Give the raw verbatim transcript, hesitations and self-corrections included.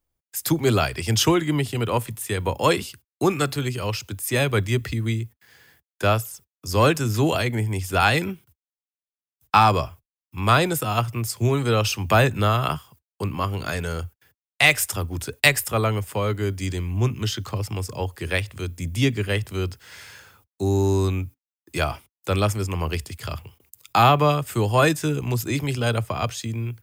Es tut mir leid. Ich entschuldige mich hiermit offiziell bei euch und natürlich auch speziell bei dir, Peewee. Das sollte so eigentlich nicht sein. Aber meines Erachtens holen wir das schon bald nach und machen eine extra gute, extra lange Folge, die dem Mundmische-Kosmos auch gerecht wird, die dir gerecht wird. Und ja, dann lassen wir es nochmal richtig krachen. Aber für heute muss ich mich leider verabschieden.